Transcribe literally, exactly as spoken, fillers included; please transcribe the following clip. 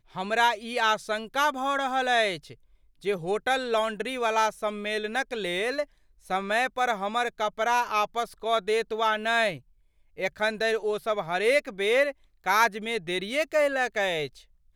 हमरा ई आशंका भऽ रहल अछि जे होटल लॉन्ड्रीवला सम्मेलनक लेल समय पर हमर कपड़ा आपस कऽ देत वा नहि। एखन धरि ओसब हरेक बेर काजमे देरिए कयलक अछि।